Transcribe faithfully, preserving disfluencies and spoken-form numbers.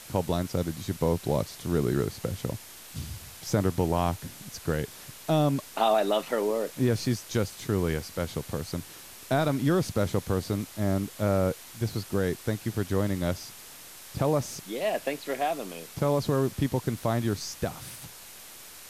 called Blindsided. You should both watch. It's really, really special. Sandra Bullock. It's great. Um, oh, I love her work. Yeah, she's just truly a special person. Adam, you're a special person, and uh, this was great. Thank you for joining us. Tell us... Yeah, thanks for having me. Tell us where people can find your stuff.